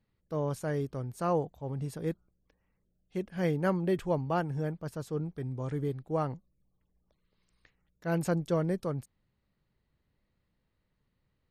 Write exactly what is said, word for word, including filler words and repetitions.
ต่อใส่ตอนเช้าของวันที่ยี่สิบเอ็ดเฮ็ดให้น้ำได้ท่วมบ้านเรือนประชาชนเป็นบริเวณกว้างการสัญจรในตอน